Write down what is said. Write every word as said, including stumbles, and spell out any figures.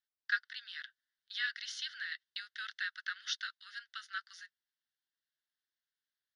Как пример, я агрессивная и упертая, потому что Овен по знаку зодиака.